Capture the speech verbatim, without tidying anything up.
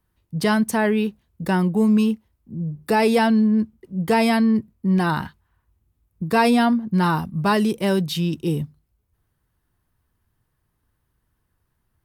Jantari, Gangumi, Gayam, Gayam na, Gayam na Bali L G A.